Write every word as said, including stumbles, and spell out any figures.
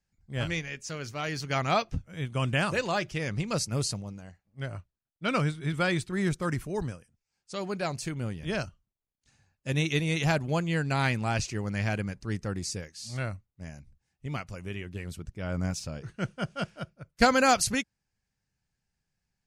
Yeah. I mean, it, so his values have gone up? It's gone down. They like him. He must know someone there. Yeah. No, no, his his value is three years, thirty-four million dollars. So it went down two million dollars. Yeah. And he and he had one year nine last year when they had him at three thirty-six. Yeah. Man, he might play video games with the guy on that site. Coming up, speak.